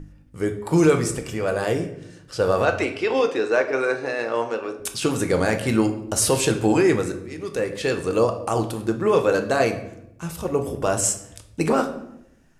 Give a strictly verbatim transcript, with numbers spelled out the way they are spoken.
וכולם מסתכלים עליי. עכשיו עבדתי, הכירו אותי, אז זה היה כזה, עומר, שוב, זה גם היה כאילו הסוף של פורים, אז הבינו את ההקשר, זה לא out of the blue, אבל עדיין, אף אחד לא מחופש, נגמר.